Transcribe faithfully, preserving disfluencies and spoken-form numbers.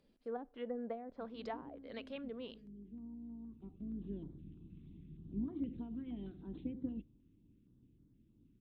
He left it in there till he died, and it came to me. Moi, je travaille à sept heures.